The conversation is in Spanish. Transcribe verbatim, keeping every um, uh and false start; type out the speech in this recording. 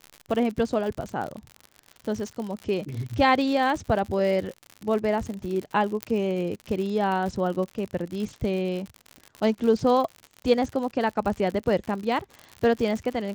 por ejemplo, solo al pasado. Entonces, como que, ¿qué harías para poder volver a sentir algo que querías o algo que perdiste? O incluso tienes como que la capacidad de poder cambiar, pero tienes que tener